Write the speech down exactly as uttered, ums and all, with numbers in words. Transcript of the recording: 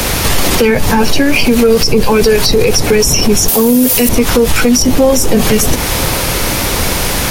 Thereafter, he wrote in order to express his own ethical principles and aesthetics.